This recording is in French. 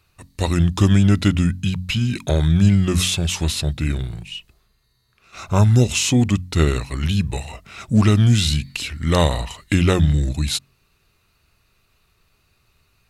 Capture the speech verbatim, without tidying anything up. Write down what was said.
par une communauté de hippies en mille neuf cent soixante et onze. Un morceau de terre libre où la musique, l'art et l'amour y sont.